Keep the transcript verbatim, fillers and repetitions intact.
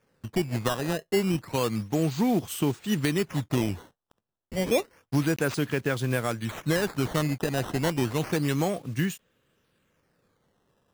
du variant Omicron. Bonjour, Sophie Véné-Plutôt. Bonjour. Vous êtes la secrétaire générale du S N E S, le syndicat national des enseignements du